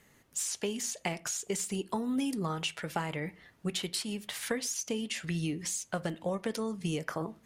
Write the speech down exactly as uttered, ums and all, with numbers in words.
SpaceX is the only launch provider which achieved first-stage reuse of an orbital vehicle.